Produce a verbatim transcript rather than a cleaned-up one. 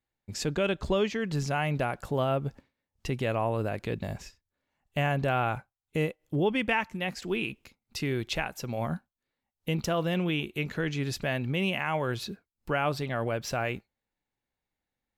So go to clojure design dot club to get all of that goodness. And uh, it, we'll be back next week to chat some more. Until then, we encourage you to spend many hours browsing our website.